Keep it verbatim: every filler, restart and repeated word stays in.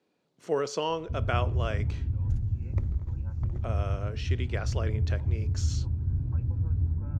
For a song about like uh, shitty gaslighting techniques,